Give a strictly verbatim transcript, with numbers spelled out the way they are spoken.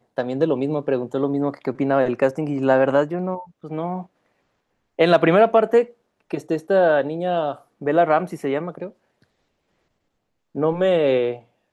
también de lo mismo, preguntó lo mismo, que qué opinaba del casting, y la verdad yo no, pues no. En la primera parte, que esté esta niña, Bella Ramsey se llama, creo, no me,